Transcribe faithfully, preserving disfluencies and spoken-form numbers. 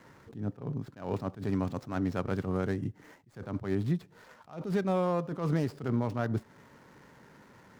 no to śmiało na tydzień można co najmniej zabrać rowery i, i sobie tam pojeździć. Ale to jest jedno tylko z miejsc, w którym można jakby